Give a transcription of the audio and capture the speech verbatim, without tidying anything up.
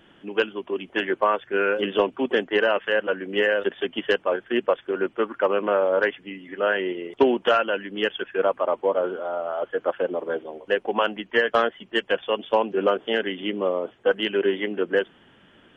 nouvelles autorités, je pense qu'ils ont tout intérêt à faire la lumière sur ce qui s'est passé parce que le peuple quand même reste vigilant et tôt ou tard la lumière se fera par rapport à, à, à cette affaire Norvège. Les commanditaires, sans citer personne, sont de l'ancien régime, c'est-à-dire le régime de Blaise